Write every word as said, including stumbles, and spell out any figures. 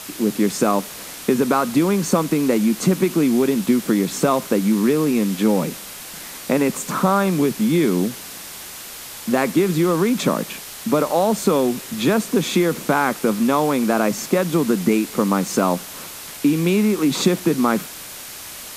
with yourself is about doing something that you typically wouldn't do for yourself that you really enjoy. And it's time with you that gives you a recharge. But also just the sheer fact of knowing that I scheduled a date for myself immediately shifted my